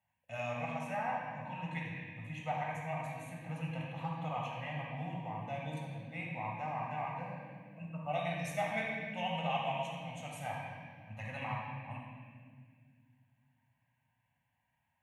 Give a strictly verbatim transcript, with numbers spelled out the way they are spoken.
آه، الراحه ساعه وكله كده، مفيش بقى حاجه اسمها اصل الست لازم ترتاح اكتر عشان هي مجهود وعندها جوزها في البيت وعندها وعندها وعندها. انت كراجل تستحمل تقعد بال اربعتاشر خمستاشر ساعه، انت كده مع